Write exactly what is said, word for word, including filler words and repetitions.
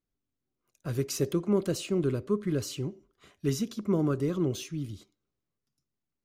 Avec cette augmentation de la population, les équipements modernes ont suivi.